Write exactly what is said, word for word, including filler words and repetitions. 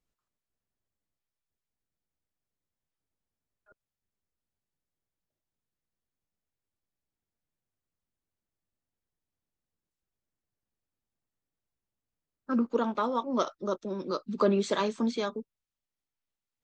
Aduh, kurang tahu. Aku nggak nggak peng- nggak bukan user iPhone sih aku.